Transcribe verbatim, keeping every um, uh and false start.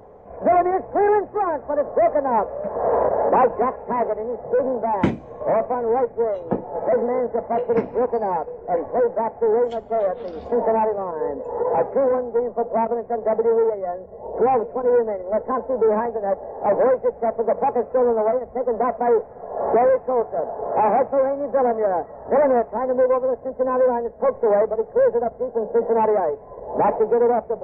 There it is, clear in front, but it's broken up. Now Jack Taggart and he's speeding back. Off on right wing. The big man's effect is broken up and played back to Ray McKay at the Cincinnati line. A two one game for Providence and W E A N. twelve twenty remaining. Lecomte behind the net. Avoids it, but the puck is still in the way. It's taken back by Gary Colton. Ahead for Rainey Villeneuve. Villeneuve trying to move over the Cincinnati line. It's poked away, but he clears it up deep in Cincinnati ice. Not to get it off the